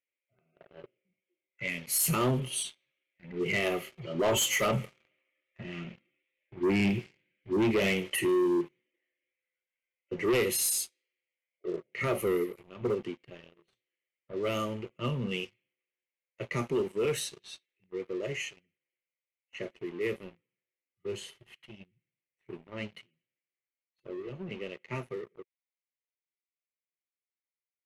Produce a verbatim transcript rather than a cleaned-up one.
uh, and sounds, and we have the Lost Trump, and we we're going to address or cover a number of details around only a couple of verses in Revelation chapter eleven, verse fifteen through nineteen. So we're only going to cover